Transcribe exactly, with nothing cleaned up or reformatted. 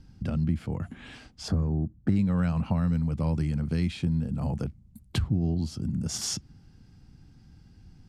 done before. So being around Harman with all the innovation and all the tools and this